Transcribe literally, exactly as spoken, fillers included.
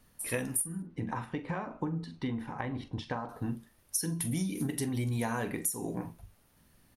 Grenzen in Afrika und den Vereinigten Staaten sind wie mit dem Lineal gezogen.